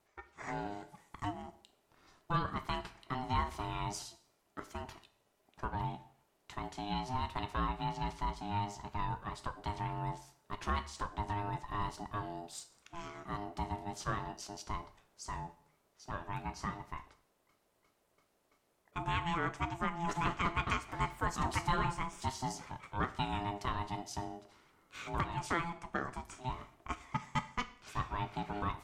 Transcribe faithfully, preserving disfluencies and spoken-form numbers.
Um, well, I think, and the other thing is, I think probably twenty years ago, twenty-five years ago, thirty years ago, I stopped dithering with, I tried to stop dithering with ers and ums, and dithered with silence instead, so it's not a very good sound effect. And there we are, twenty-five years later, but that's the full stop analysis. Just as lacking in intelligence and not you're silent about it. Yeah. That way people might